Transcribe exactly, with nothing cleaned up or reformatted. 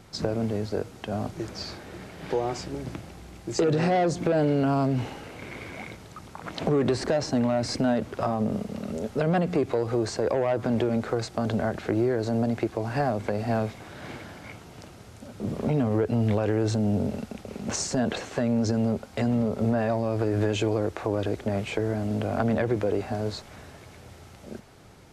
seventies that uh, it's blossoming? It's it has been, um, we were discussing last night, um, there are many people who say, oh, I've been doing correspondent art for years, and many people have. They have, you know, written letters and sent things in the, in the mail of a visual or poetic nature, and uh, I mean, everybody has